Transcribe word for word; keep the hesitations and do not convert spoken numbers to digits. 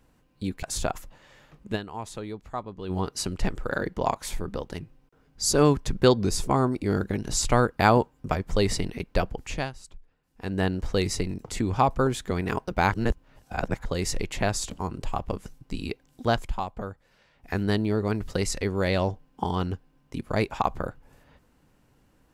you can stuff. Then also you'll probably want some temporary blocks for building. So to build this farm, you're going to start out by placing a double chest, and then placing two hoppers going out the back. Uh, place a chest on top of the left hopper, and then you're going to place a rail on the right hopper.